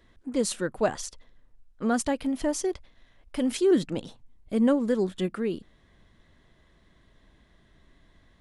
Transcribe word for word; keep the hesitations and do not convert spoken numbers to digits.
This request, must I confess it, confused me in no little degree.